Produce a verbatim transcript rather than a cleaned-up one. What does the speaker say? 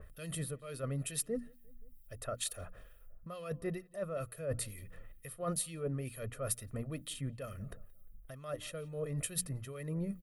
Don't you suppose I'm interested? I touched her. Moa, did it ever occur to you, if once you and Miko trusted me, which you don't, I might show more interest in joining you?